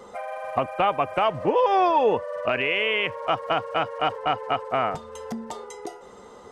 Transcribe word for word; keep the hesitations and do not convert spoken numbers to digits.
हक्का बक्का बू। अरे